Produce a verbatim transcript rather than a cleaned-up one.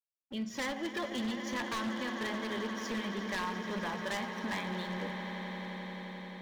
In seguito inizia anche a prendere lezioni di canto da Brett Manning.